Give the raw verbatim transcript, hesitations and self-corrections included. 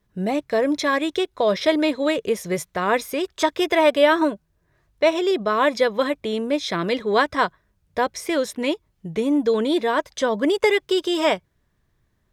मैं कर्मचारी के कौशल में हुए इस विस्तार से चकित रह गया हूँ। पहली बार जब वह टीम में शामिल हुआ था, तब से उसने दिन दूनी रात चौगुनी तरक्की की है।